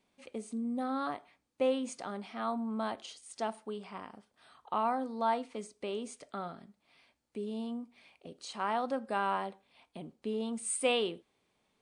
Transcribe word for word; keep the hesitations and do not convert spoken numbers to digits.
is not based on how much stuff we have. Our life is based on being a child of God and being saved.